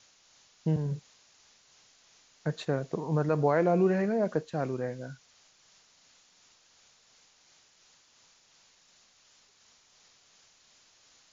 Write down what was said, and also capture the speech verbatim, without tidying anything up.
हम्म। अच्छा, तो मतलब बॉयल आलू रहेगा या कच्चा आलू रहेगा?